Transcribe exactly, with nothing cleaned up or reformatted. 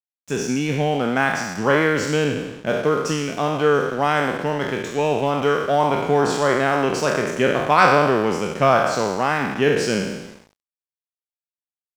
This Nieholm and Max Greyersman at thirteen under. Ryan McCormick at twelve under on the course right now. Looks like it's five under was the cut. So Ryan Gibson